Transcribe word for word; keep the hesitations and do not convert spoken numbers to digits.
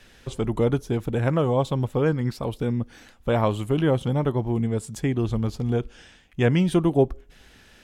Også hvad du gør det til, for det handler jo også om at forventningsafstemme, for jeg har jo selvfølgelig også venner, der går på universitetet, som er sådan lidt, ja, min studiegruppe,